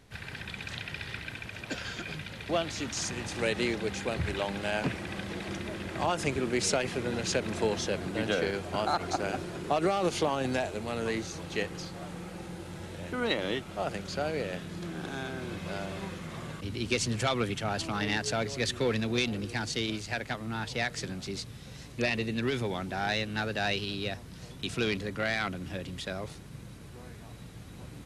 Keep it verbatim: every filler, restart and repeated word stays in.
Once it's, it's ready, which won't be long now, I think it'll be safer than a seven forty-seven, don't you? Do. you? I think so. I'd rather fly in that than one of these jets. Yeah. Really? I think so, yeah. Uh, uh, he, he gets into trouble if he tries flying outside because he gets caught in the wind and he can't see. He's had a couple of nasty accidents. He's, he landed in the river one day and another day he, uh, he flew into the ground and hurt himself.